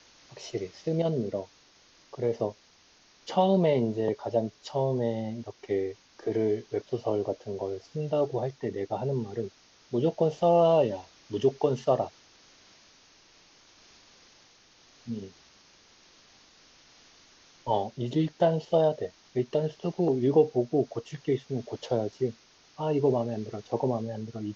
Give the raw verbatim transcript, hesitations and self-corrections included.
확실히 쓰면 늘어. 그래서 처음에 이제 가장 처음에 이렇게 글을 웹소설 같은 걸 쓴다고 할 때 내가 하는 말은 무조건 써야, 무조건 써라. 음, 어, 일단 써야 돼. 일단 쓰고 읽어보고 고칠 게 있으면 고쳐야지. 아, 이거 마음에 안 들어. 저거 마음에 안 들어.